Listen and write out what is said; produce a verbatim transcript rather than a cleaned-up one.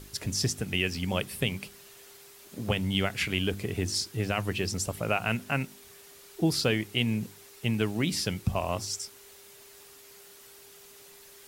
as consistently as you might think when you actually look at his his averages and stuff like that. And and also in in the recent past,